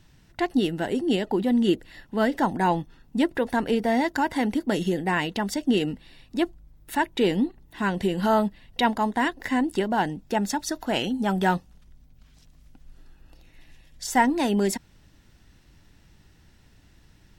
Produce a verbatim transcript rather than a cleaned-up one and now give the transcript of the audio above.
Trách nhiệm và ý nghĩa của doanh nghiệp với cộng đồng giúp trung tâm y tế có thêm thiết bị hiện đại trong xét nghiệm, giúp phát triển, hoàn thiện hơn trong công tác khám chữa bệnh, chăm sóc sức khỏe nhân dân. Sáng ngày mười sáu